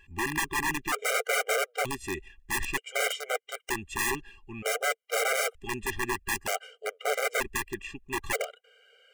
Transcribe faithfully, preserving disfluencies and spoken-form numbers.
বন্যা কবলিত হয়েছে পাঁচশো ছয়াত্তর টন চাল ও পঞ্চাশ হাজার টাকা ও প্যাকেট শুকনো খাবার।